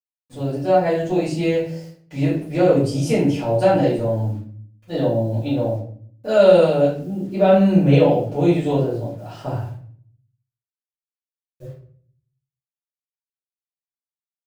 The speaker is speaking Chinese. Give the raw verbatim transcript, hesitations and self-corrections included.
说的，这还是做一些比较比较有极限挑战的一种那种运动。呃，一般没有不会去做这种的哈。